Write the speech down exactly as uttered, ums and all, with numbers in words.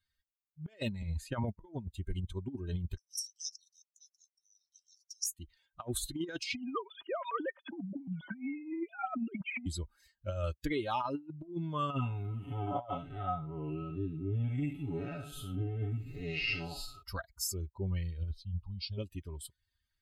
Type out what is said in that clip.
Bene, siamo pronti per introdurre l'intervista. Austriaci, lo chiamo Alex Buzzi, hanno inciso uh, tre album tracks, come uh, si intuisce dal titolo.